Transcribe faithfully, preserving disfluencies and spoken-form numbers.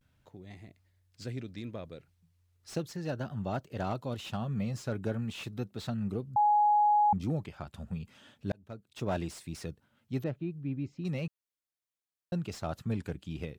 हुए हैं। ज़हीरुद्दीन बाबर। सबसे ज्यादा अमवात इराक और शाम में सरगर्म शिद्दत पसंद ग्रुप जुओं के हाथों हुई, लगभग चवालीस फीसद। ये तहकीक बीबीसी ने के साथ मिलकर की है।